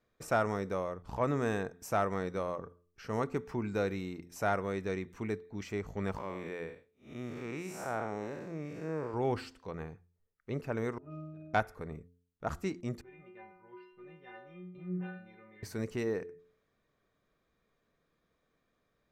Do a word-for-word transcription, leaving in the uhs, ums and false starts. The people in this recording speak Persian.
سرمایه‌دار، خانم سرمایه‌دار، شما که پول داری، سرمایه داری، پولت گوشه خونه خوابه، رشد کنه. به این کلمه رشد کنید. وقتی اینطوری میگن رشد کنه، یعنی این معنی رو میرسونه که